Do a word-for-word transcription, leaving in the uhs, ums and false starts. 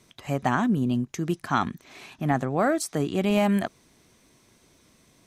되다 meaning to become. In other words, the idiom